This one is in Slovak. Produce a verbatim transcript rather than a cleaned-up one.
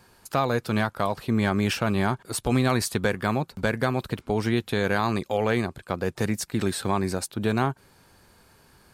Stále je to nejaká alchymia miešania. Spomínali ste bergamot. Bergamot, keď použijete reálny olej, napríklad eterický, lisovaný za studená,